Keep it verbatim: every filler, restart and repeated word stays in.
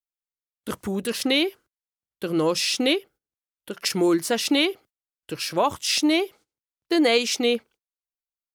Der Puderschnee, der Nassschnee, der geschmolzene Schnee, der Schwarzschnee, der Neuschnee.